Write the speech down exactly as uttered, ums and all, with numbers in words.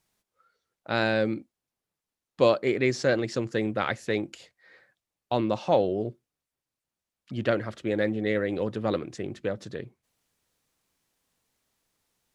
Um, but it is certainly something that I think, on the whole, you don't have to be an engineering or development team to be able to do.